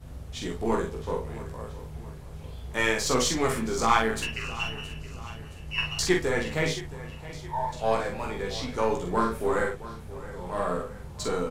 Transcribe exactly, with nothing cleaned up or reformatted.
She aborted the procreating part. And so she went from desire to skip the education. All that money that she goes to work for her to